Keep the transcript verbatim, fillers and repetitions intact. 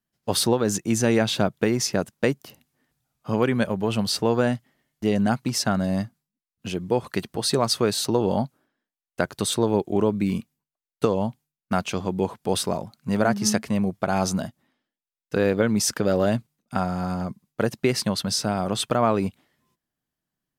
O slove z Izaiáša päťdesiatpäť hovoríme o Božom slove, kde je napísané, že Boh, keď posiela svoje slovo, tak to slovo urobí to, na čo ho Boh poslal. Nevráti mm-hmm. sa k nemu prázdne. To je veľmi skvelé a pred piesňou sme sa rozprávali